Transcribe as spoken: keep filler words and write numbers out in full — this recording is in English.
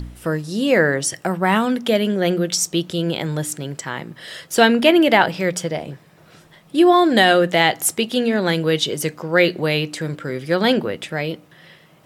for years around getting language speaking and listening time, so I'm getting it out here today. You all know that speaking your language is a great way to improve your language, right?